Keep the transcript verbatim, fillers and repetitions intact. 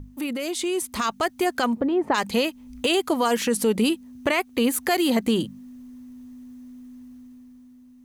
વિદેશી સ્થાપત્ય કંપની સાથે એક વર્ષ સુધી પ્રેક્ટિસ કરી હતી.